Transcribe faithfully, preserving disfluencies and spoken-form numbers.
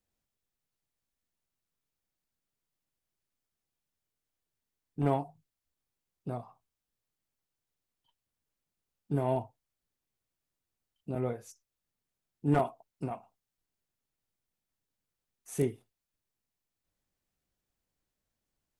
No, no, no, no lo es. No, no, sí,